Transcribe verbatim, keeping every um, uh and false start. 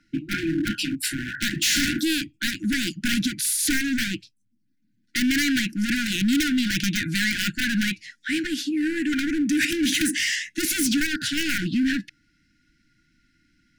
What are you looking for? I try to get, I, right, but I get so, like, and then I'm, like, literally, and you know me, like, I get very awkward. I'm like, why am I here? I don't know what I'm doing, because this is your call. You have